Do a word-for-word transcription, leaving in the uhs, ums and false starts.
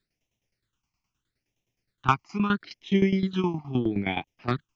竜巻注意情報が発